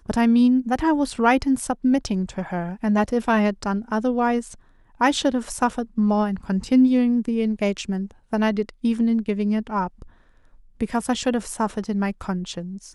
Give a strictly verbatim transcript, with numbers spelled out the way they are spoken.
but I mean that I was right in submitting to her, and that if I had done otherwise, I should have suffered more in continuing the engagement than I did even in giving it up, because I should have suffered in my conscience.